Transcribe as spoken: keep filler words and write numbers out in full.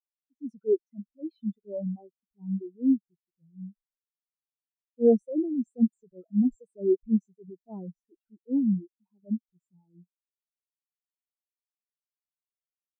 It is a great temptation to go on multiplying the rules of the game. There are so many sensible and necessary pieces of advice which we all need to have emphasized.